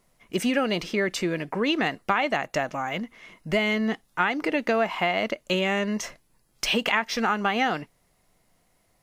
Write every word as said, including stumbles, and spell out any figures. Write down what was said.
If you don't adhere to an agreement by that deadline, then I'm going to go ahead and take action on my own.